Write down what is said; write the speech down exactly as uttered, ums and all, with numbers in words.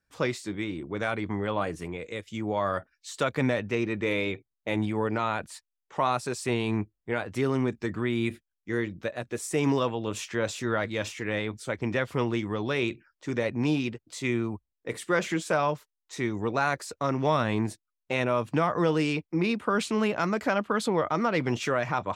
place to be without even realizing it. If you are stuck in that day to day and you are not processing, you're not dealing with the grief, you're at the same level of stress you're at yesterday. So I can definitely relate to that need to express yourself, to relax, unwind, and of not really, me personally, I'm the kind of person where I'm not even sure I have a